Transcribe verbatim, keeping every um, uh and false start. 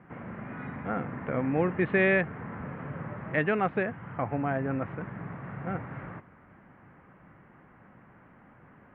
তো মোৰ পিছে এজন আছে, শাহুমা এজন আছে।